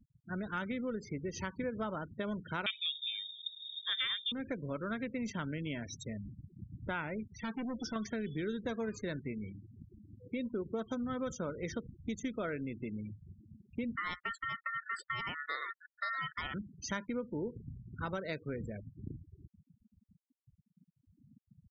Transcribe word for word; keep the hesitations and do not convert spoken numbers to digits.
আমি আগেই বলেছি যে সাকিবের বাবা তেমন খারাপ একটা ঘটনাকে তিনি সামনে নিয়ে আসছেন, তাই সাকিব অপু সংসারের বিরোধিতা করেছিলেন তিনি। কিন্তু প্রথম নয় বছর এসব কিছুই করেননি তিনি। কিন্তু সাকিব অপু আবার এক হয়ে যাক।